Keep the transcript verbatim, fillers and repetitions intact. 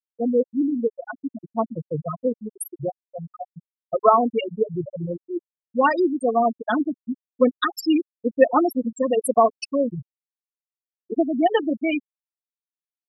when they're dealing with the African continent, for example, if you suggest around the idea of determination, why is it around philanthropy when actually, if we're honest with each other, it's about trade? Because at the end of the day,